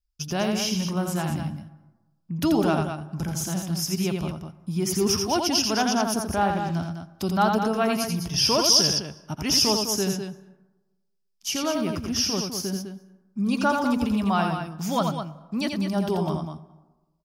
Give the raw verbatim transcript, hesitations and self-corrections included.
ждающими глазами. «Дура!» – бросает он свирепо. «Если уж хочешь выражаться правильно, то надо говорить не пришедшие, а пришедцы». «Человек пришедцы. Никого не принимаю. Вон, нет меня дома».